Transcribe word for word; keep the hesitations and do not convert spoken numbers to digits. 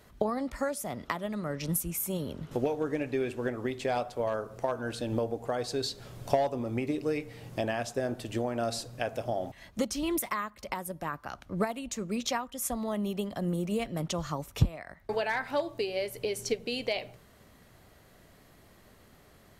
or in person at an emergency scene. But what we're going to do is we're going to reach out to our partners in mobile crisis, call them immediately, and ask them to join us at the home. The teams act as a backup, ready to reach out to someone needing immediate mental health care. What our hope is, is to be that